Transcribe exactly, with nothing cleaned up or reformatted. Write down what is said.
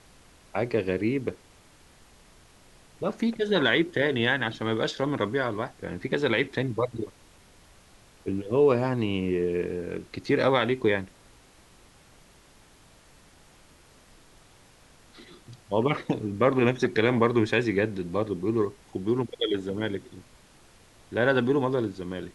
حاجة غريبة. لا، في كذا لعيب تاني يعني، عشان ما يبقاش رامي ربيعة لوحده يعني، في كذا لعيب تاني برضه. اللي هو يعني آه، كتير قوي عليكم يعني. هو برضه برضه نفس الكلام، برضه مش عايز يجدد، برضه بيقولوا بيقولوا مضى للزمالك. لا لا، ده بيقولوا مضى للزمالك.